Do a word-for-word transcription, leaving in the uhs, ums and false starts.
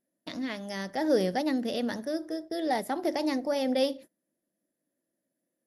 Chẳng hạn, à, có người yêu cá nhân thì em vẫn cứ cứ cứ là sống theo cá nhân của em đi.